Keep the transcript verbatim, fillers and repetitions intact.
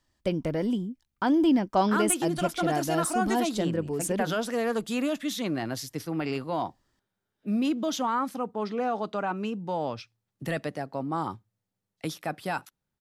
ಎಂಟರಲ್ಲಿ ಅಂದಿನ ಕಾಂಗ್ರೆಸ್ ಅಧ್ಯಕ್ಷರಾದ ಸುಭಾಷ್ ಚಂದ್ರ ಬೋಸ್ το κυρίως ποιος είναι, να συστηθούμε λίγο. Μήπως ο άνθρωπος, λέω εγώ τώρα, μήπως ντρέπεται ακόμα, έχει κάποια